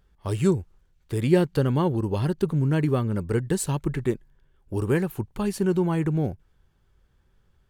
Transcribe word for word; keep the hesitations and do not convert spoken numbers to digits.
ஐயோ! தெரியாத்தனமா ஒரு வாரத்துக்கு முன்னாடி வாங்குன பிரெட்ட சாப்பிட்டுட்டேன், ஒருவேள ஃபுட் பாய்சன் எதுவும் ஆயிடுமோ!